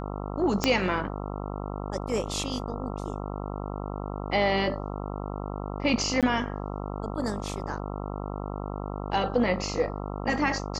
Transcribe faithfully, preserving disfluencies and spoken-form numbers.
物件吗？呃，对，是一个物品。呃，可以吃吗？呃，不能吃的。呃，不能吃。那它是